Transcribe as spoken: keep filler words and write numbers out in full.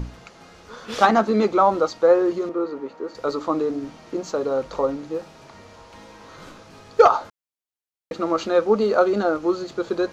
Keiner will mir glauben, dass Bell hier ein Bösewicht ist. Also von den Insider-Trollen hier. Ja. Ich nochmal schnell, wo die Arena, wo sie sich befindet.